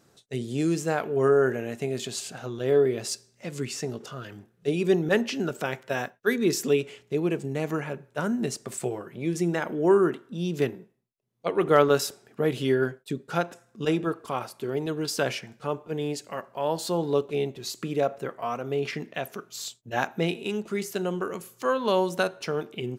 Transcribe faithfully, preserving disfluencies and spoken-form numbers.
They use that word, and I think it's just hilarious every single time. They even mention the fact that previously they would have never have done this before, using that word even. But regardless, right here, to cut labor costs during the recession, companies are also looking to speed up their automation efforts. That may increase the number of furloughs that turn into